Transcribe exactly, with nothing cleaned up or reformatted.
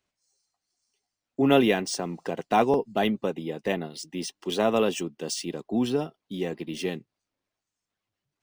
Una aliança amb Cartago va impedir a Atenes disposar de l'ajut de Siracusa i Agrigent.